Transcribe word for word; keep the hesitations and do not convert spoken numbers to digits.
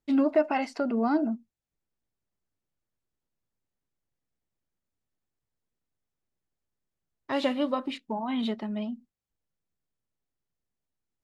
Snoopy aparece todo ano? Ah, eu já vi o Bob Esponja também.